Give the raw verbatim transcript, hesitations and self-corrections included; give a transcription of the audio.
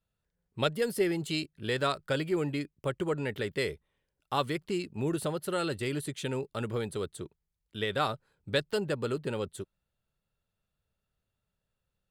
మద్యం సేవించి లేదా కలిగి ఉండి పట్టుబడినట్లయితే, ఆ వ్యక్తి మూడు సంవత్సరాల జైలు శిక్షను అనుభవించవచ్చు లేదా బెత్తం దెబ్బలు తినవచ్చు.